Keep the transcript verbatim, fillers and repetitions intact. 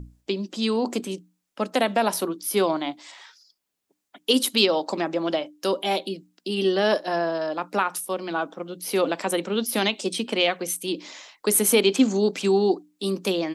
in più che ti porterebbe alla soluzione. H B O, come abbiamo detto, è il, il, uh, la platform, la, produzio- la casa di produzione che ci crea questi, queste serie tivù più intense.